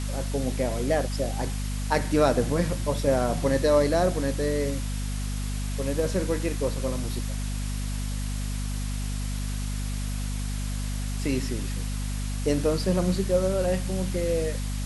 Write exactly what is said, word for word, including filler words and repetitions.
a como que a bailar, o sea, a- activate, pues, o sea, ponete a bailar, ponete, ponete a hacer cualquier cosa con la música. Sí, sí, sí. Entonces la música de ahora es como que